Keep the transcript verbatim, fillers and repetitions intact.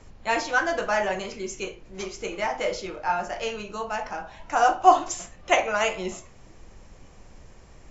ya she wanted to buy Laneige lipstick lipstick then after that she I was like eh we go buy colour ColourPop's tagline is